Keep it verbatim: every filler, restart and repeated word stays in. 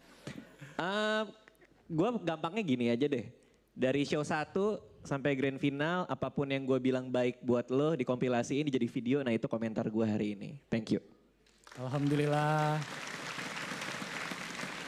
Uh, gue gampangnya gini aja deh. Dari show satu sampai grand final, apapun yang gue bilang baik buat lo dikompilasiin jadi video, nah itu komentar gue hari ini. Thank you. Alhamdulillah.